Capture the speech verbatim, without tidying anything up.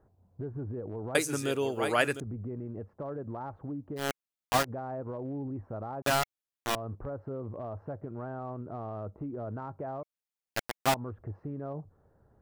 This is it. We're right, right in the middle. We're right, right at the beginning. It started last weekend. Our guy, Raul Lizarraga, uh, impressive uh, second round uh, t- uh, knockout at Commerce Casino.